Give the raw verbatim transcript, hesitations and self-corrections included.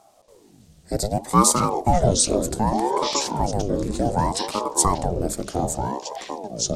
Hätte die Presse einen Bildungsauftrag, könnte später möglicherweise keine Zeitung mehr verkaufen.